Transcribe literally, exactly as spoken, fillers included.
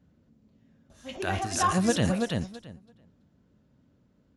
That is evident. evident.